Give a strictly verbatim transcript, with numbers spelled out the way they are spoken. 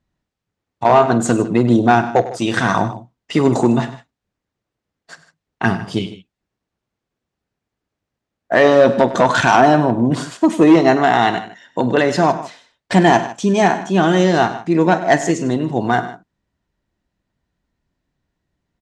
เพราะว่ามันสรุปได้ดีมากปกสีขาว พี่คุณคุณปะอ่าโอเคเออปกขาวๆเนี่ยผมซื้ออย่างนั้นมาอ่านอ่ะผมก็เลยชอบขนาดที่เนี้ยที่เขาเลยอ่ะพี่รู้ว่า assessment ผมอ่ะ